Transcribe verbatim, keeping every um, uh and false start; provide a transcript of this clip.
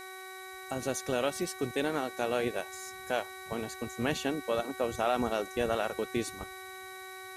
Els esclerosis contenen alcaloides que, quan es consumeixen, poden causar la malaltia de l'ergotisme.